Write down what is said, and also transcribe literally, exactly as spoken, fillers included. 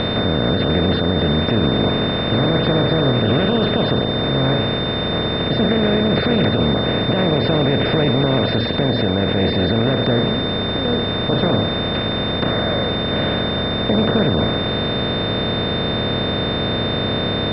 Uh, let's give him something to do. Well, what shall I tell him? As little as possible. Right. Something to intrigue them. Dangle some of your trademark suspense in their faces and let them... What's wrong? Incredible.